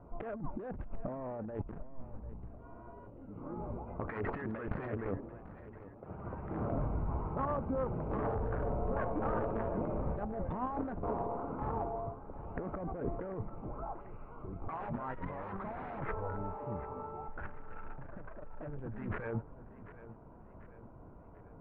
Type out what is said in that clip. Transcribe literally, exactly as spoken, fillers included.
Yep, yep. Oh, nice. Okay, seriously, seriously. Oh, good. Come on. Go, Compass, go. Oh, my God. That was a defib.